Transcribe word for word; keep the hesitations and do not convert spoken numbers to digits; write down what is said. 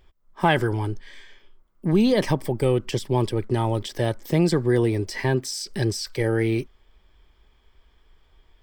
Hi, everyone. We at Helpful Goat just want to acknowledge that things are really intense and scary